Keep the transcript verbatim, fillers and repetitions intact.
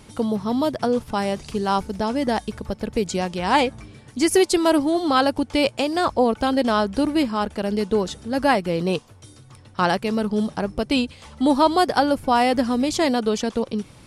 मुहम्मद अल फायद खिलाफ दावे का एक पत्र भेजिया गया है, जिस विच मरहूम मालक उत्ते इन्हां औरतां दे नाल दुर्व्यवहार करन दे दोष लगाए गए ने। हालांकि मरहूम अरबपति मुहम्मद अल फायद हमेशा इन्हां दोषां तो